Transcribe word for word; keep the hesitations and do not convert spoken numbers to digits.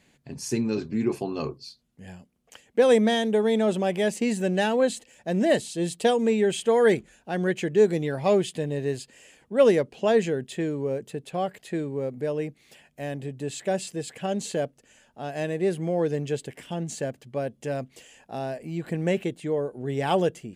and sing those beautiful notes. Yeah. Billy Mandarino is my guest. He's the Nowist, and this is Tell Me Your Story. I'm Richard Dugan, your host, and it is really a pleasure to uh, to talk to uh, Billy and to discuss this concept. Uh, and it is more than just a concept, but uh, uh, you can make it your reality.